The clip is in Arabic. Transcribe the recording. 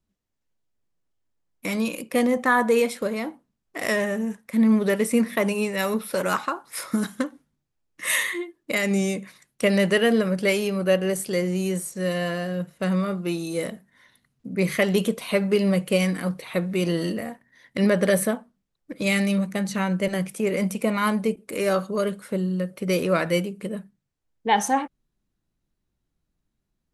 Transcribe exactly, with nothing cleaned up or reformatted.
يعني كانت عادية شوية. آه كان المدرسين خانقين أوي بصراحة. يعني كان نادرا لما تلاقي مدرس لذيذ، آه فاهمة، بي بيخليكي تحبي المكان أو تحبي ال- المدرسة. يعني ما كانش عندنا كتير. انتي كان عندك ايه أخبارك في الابتدائي وإعدادي وكده؟ لا صراحة